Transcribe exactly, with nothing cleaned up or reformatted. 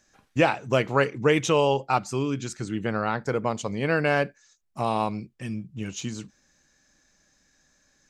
Yeah, like Ra- Rachel, absolutely, just because we've interacted a bunch on the internet. Um, and, you know, she's